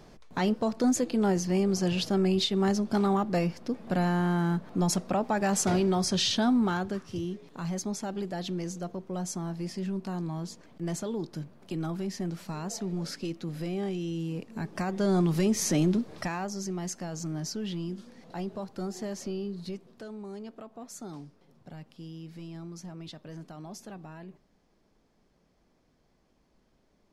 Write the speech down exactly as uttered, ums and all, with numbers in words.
A importância que nós vemos é justamente mais um canal aberto para nossa propagação e nossa chamada aqui, a responsabilidade mesmo da população a vir se juntar a nós nessa luta, que não vem sendo fácil. O mosquito vem aí a cada ano vencendo, casos e mais casos, né, surgindo. A importância é assim de tamanha proporção para que venhamos realmente apresentar o nosso trabalho.